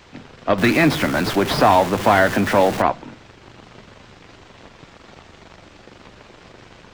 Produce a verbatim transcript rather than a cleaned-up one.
of the instruments which solve the fire control problem.